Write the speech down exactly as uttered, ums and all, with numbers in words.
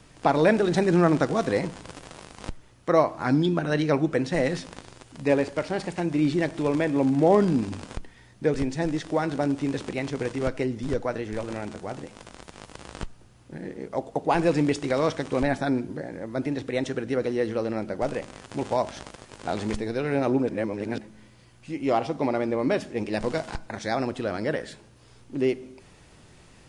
Parlem de l'incendi del noranta-quatre, però a mi m'agradaria que algú pensés de les persones que estan dirigint actualment el món dels incendis, quants van tindre experiència operativa aquell dia quatre de juliol del noranta-quatre? Eh, o, o quants dels investigadors que actualment estan, eh, van tindre experiència operativa aquell dia de juliol del noranta-quatre? Molt pocs. Els investigadors eren alumnes. Jo ara soc comandament de bombers, en aquella època arrossegava una motxilla de mangueres. Vull dir,